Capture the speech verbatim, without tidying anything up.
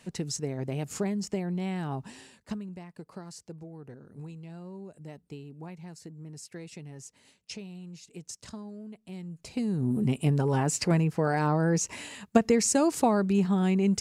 relatives there. They have friends there now coming back across the border. We know that the White House administration has changed its tone and tune in the last twenty-four hours, but they're so far behind in